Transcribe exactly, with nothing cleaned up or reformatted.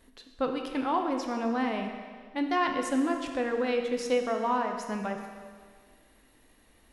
But we can always run away, and that is a much better way to save our lives than by